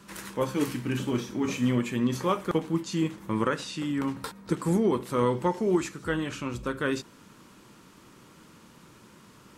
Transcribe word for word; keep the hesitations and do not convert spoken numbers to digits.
Посылке пришлось очень и очень несладко по пути в Россию. Так вот, упаковочка, конечно же, такая